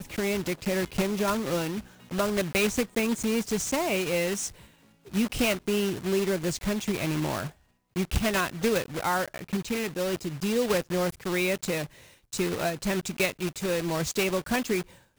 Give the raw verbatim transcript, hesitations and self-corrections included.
Korean dictator Kim Jong-un, among the basic things he needs to say is, you can't be leader of this country anymore. You cannot do it. Our continued ability to deal with North Korea, to to uh, attempt to get you to a more stable country,